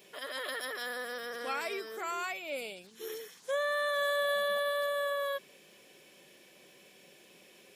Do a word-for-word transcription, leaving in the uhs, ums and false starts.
Why are you crying?